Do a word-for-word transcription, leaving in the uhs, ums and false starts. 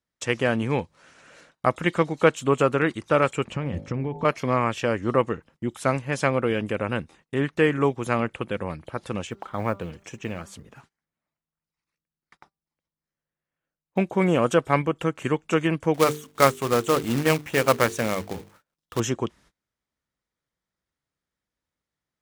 재개한 이후 아프리카 국가 지도자들을 잇따라 초청해 중국과 중앙아시아, 유럽을 육상, 해상으로 연결하는 일대일로 구상을 토대로 한 파트너십 강화 등을 추진해왔습니다. 홍콩이 어젯밤부터 기록적인 폭우가 쏟아져 인명피해가 발생하고 도시 곳